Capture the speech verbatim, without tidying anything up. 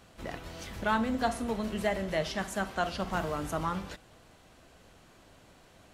Ramin Qasımovun üzərində şəxsi axtarış aparılan zaman